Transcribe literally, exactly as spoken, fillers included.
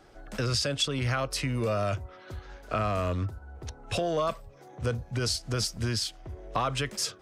is essentially how to uh, um, pull up the this this this object